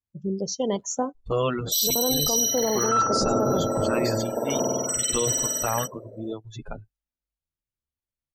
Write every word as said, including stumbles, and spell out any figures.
La Fundació Nexe Todos los donen cines compte fueron d'algunes d'aquestes lanzados por área respostes. Disney y todos contaban con un video musical.